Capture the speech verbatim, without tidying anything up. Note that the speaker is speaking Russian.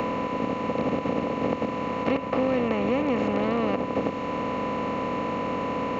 Прикольно, я не знала.